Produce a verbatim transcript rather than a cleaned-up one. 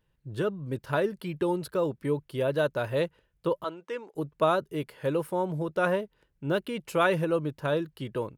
जब methyl ketones का उपयोग किया जाता है तो अंतिम उत्पाद एक हैलोफ़ॉर्म होता है न कि ट्राइहैलोमिथाइल कीटोन।